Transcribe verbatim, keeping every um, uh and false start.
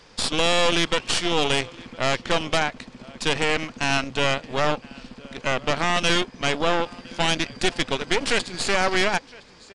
slowly but surely uh, come back to him, and uh, well, uh, Bahanu may well find it difficult. It'd be interesting to see how he reacts.